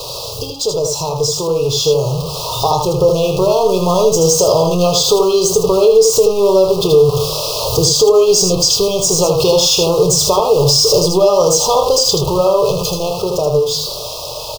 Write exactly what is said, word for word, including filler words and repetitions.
Each of us have a story to share. Author Brene Brown reminds us that owning our story is the bravest thing we will ever do. The stories and experiences our guests share inspire us, as well as help us to grow and connect with others.